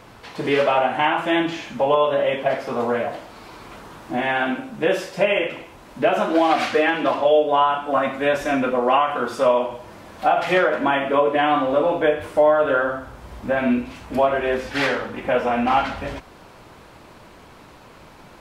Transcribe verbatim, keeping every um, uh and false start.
to be about a half inch below the apex of the rail. And this tape doesn't want to bend a whole lot like this into the rocker, so up here it might go down a little bit farther than what it is here, because I'm not